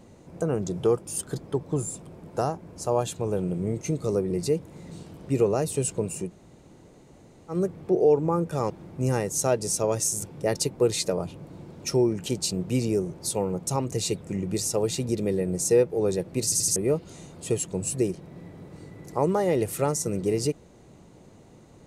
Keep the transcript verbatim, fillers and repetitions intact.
önce dört yüz kırk dokuzda savaşmalarında mümkün kalabilecek bir olay söz konusuydu. Anlık bu orman kanunu nihayet sadece savaşsızlık, gerçek barış da var. Çoğu ülke için bir yıl sonra tam teşekküllü bir savaşa girmelerine sebep olacak bir senaryo söz konusu değil. Almanya ile Fransa'nın gelecek